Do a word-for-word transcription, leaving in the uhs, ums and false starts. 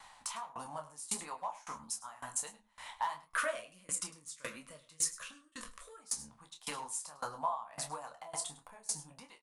towel in one of the studio washrooms, I answered, and Craig has demonstrated that it is a clue to the poison which killed Stella Lamar as well as to the person who did it.